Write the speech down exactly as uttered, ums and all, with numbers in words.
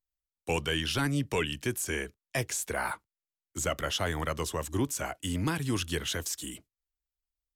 Podejrzani politycy ekstra. Zapraszają Radosław Gruca i Mariusz Gierszewski.